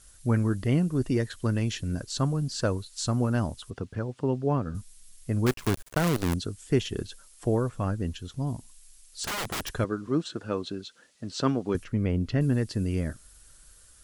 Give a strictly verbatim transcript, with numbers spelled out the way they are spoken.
When we're damned with the explanation that someone soused someone else with a pailful of water, in which were thousands of fishes four or five inches long, some of which covered roofs of houses, and some of which remained ten minutes in the air.